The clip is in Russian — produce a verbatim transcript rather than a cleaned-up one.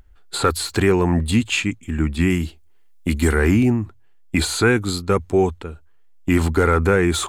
с отстрелом дичи и людей, и героин, и секс до пота, и в города из